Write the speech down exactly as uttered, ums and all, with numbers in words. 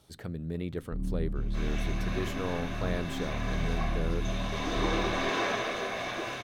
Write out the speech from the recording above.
come in many different flavors. There's the traditional clamshell, and then the